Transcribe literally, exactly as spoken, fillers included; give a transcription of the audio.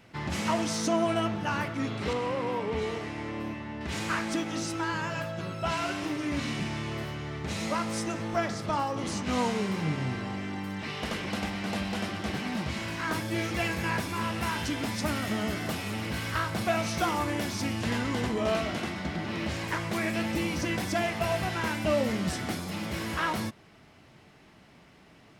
I was sewn up like a coat. I took a smile at the bottom of the wind, watched the fresh fall of snow. I knew then that my life took a turn. I felt strong and secure, and with a decent tape over my nose, I